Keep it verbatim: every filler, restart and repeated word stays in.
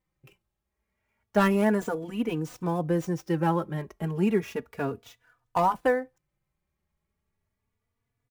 Diane is a leading small business development and leadership coach, author,